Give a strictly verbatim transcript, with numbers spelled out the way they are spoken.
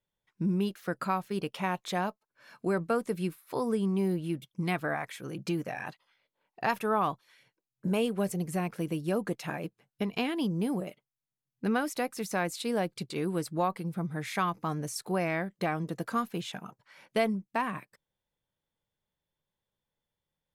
meet for coffee to catch up, where both of you fully knew you'd never actually do that. After all, May wasn't exactly the yoga type, and Annie knew it. The most exercise she liked to do was walking from her shop on the square down to the coffee shop, then back.